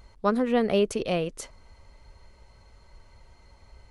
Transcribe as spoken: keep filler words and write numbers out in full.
one hundred eighty-eight